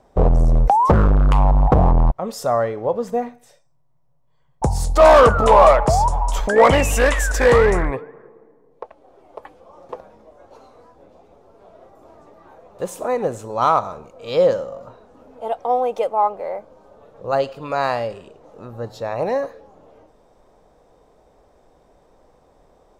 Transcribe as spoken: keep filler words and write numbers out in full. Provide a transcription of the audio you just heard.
I'm sorry, what was that? Starblox twenty sixteen! This line is long. Ew. It'll only get longer. Like my vagina?